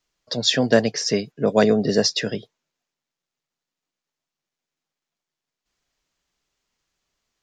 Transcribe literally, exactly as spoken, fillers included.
Intention d'annexer le royaume des Asturies.